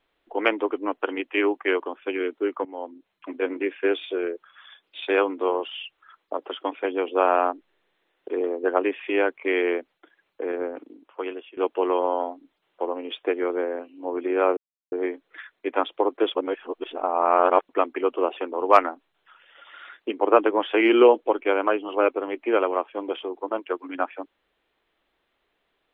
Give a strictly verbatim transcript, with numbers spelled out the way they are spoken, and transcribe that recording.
documento que nos permitiu que o Concello de Tui, como ben dices, eh, sea un dos tres concellos da, eh, de Galicia que eh, foi elegido polo, polo Ministerio de Mobilidade e, e Transportes bueno, a, a plan piloto da Xenda Urbana. Importante conseguilo porque ademais nos vai a permitir a elaboración dese documento e a culminación